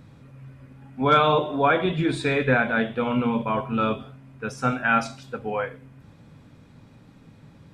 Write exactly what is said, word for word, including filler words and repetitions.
"Well, why did you say that I don't know about love?" the son asked the boy.